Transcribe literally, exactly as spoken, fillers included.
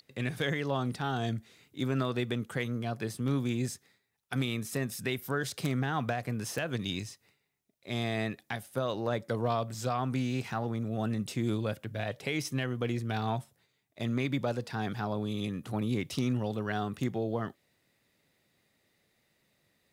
in a very long time, even though they've been cranking out these movies. I mean, since they first came out back in the seventies. And I felt like the Rob Zombie Halloween one and two left a bad taste in everybody's mouth. And maybe by the time Halloween twenty eighteen rolled around, people weren't